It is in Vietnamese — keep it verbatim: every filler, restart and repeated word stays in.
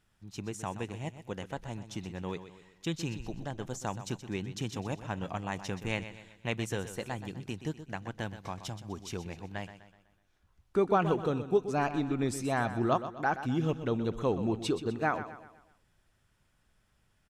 chín mươi sáu mê ga héc của Đài Phát thanh Truyền hình Hà Nội. Chương trình cũng đang được phát sóng trực tuyến trên trang web hanoionline chấm vn. Ngay bây giờ sẽ là những tin tức đáng quan tâm có trong buổi chiều ngày hôm nay. Cơ quan hậu cần quốc gia Indonesia Bulog đã ký hợp đồng nhập khẩu một triệu tấn gạo